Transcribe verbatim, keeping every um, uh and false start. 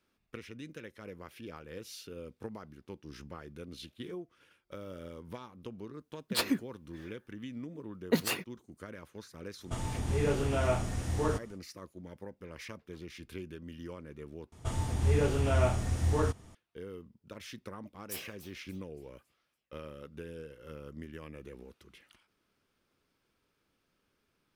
președintele care va fi ales, probabil totuși Biden, zic eu, va dobărî toate recordurile privind numărul de voturi cu care a fost ales un Biden stă acum aproape la șaptezeci și trei de milioane de voturi. Dar și Trump are șaizeci și nouă de milioane de voturi.